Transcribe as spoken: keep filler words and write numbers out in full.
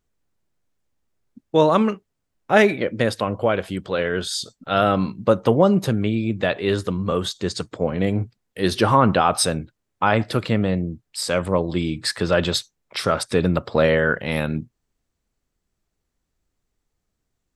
Well, I'm I get missed on quite a few players, um, but the one to me that is the most disappointing is Jahan Dotson. I took him in several leagues because I just trusted in the player, and